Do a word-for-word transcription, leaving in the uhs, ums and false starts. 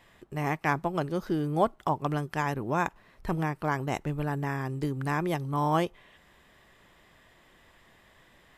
นะการป้องกันก็คืองดออกกำลังกายหรือว่าทำงานกลางแดดเป็นเวลานานดื่มน้ำอย่างน้อย